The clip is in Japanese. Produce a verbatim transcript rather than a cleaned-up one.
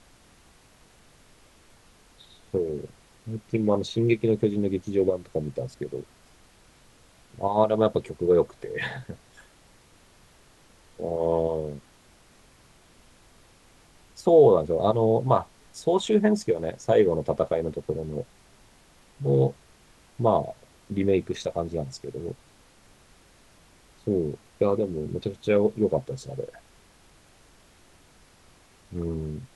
そう。最近もあの、進撃の巨人の劇場版とか見たんですけど、あれもやっぱ曲が良くて。あーそうなんですよ。あの、まあ、総集編ですけどね、最後の戦いのところの、もう、まあ、リメイクした感じなんですけど、そう。いや、でも、めちゃくちゃ良かったです、あれ。うん。